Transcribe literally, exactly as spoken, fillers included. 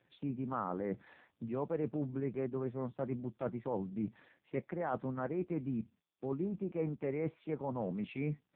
gestiti male, di opere pubbliche dove sono stati buttati soldi, si è creata una rete di politiche e interessi economici